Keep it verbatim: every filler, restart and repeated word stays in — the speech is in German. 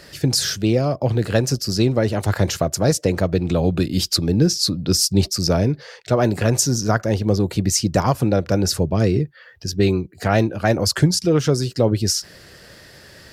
Ich finde es schwer, auch eine Grenze zu sehen, weil ich einfach kein Schwarz-Weiß-Denker bin, glaube ich zumindest, das nicht zu sein. Ich glaube, eine Grenze sagt eigentlich immer so, okay, bis hier darf und dann, dann ist vorbei. Deswegen rein, rein aus künstlerischer Sicht, glaube ich, ist